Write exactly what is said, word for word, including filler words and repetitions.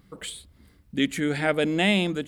works, that you have a name that